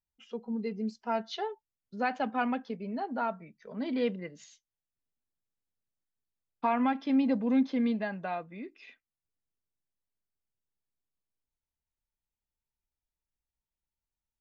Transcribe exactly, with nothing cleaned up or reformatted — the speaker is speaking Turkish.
sokumu dediğimiz parça zaten parmak kemiğinden daha büyük. Onu eleyebiliriz. Parmak kemiği de burun kemiğinden daha büyük.